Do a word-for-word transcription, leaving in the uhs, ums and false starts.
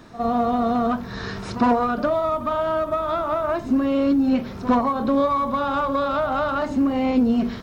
Сподобалась мені, сподобалась мені.